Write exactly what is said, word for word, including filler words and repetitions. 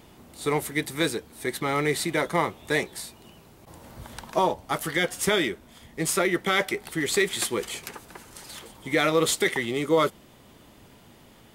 So don't forget to visit fix my own A C dot com. Thanks. Oh, I forgot to tell you. Inside your packet for your safety switch, you got a little sticker. You need to go out